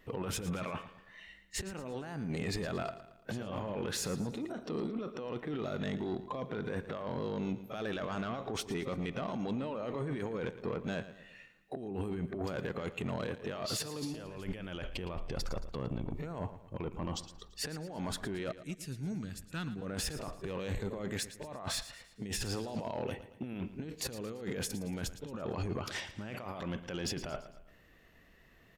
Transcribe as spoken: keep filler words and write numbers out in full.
Oli sen verran, sen verran lämmin siellä, siellä hallissa. Mutta yllättävää, yllättävää oli kyllä, että niinku kaapelitehtaan on välillä vähän ne akustiikat, mitä on, mutta ne oli aika hyvin hoidettu. Että ne kuului hyvin puheet ja kaikki noit. Ja se oli, siellä oli kenellekin lattiasta katsoa, että niinku joo, oli panostettu. Sen huomasi kyllä. Ja itse asiassa mun mielestä tämän vuoden setup oli ehkä kaikista paras, missä se lava oli. Mm. Nyt se oli oikeasti mun mielestä todella hyvä. Mä eka harmittelin sitä